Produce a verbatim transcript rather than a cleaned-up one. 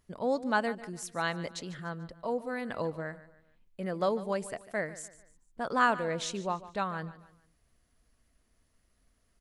an old Mother Goose rhyme that she hummed over and over, in a low voice at first, but louder as she walked on.